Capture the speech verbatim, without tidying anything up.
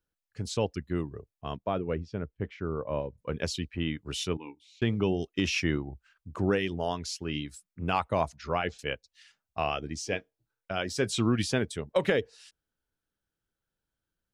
consult the guru. Um, by the way, he sent a picture of an S V P Russillo single issue, gray long sleeve, knockoff dry fit uh, that he sent. Uh, he said Cerruti sent it to him. Okay.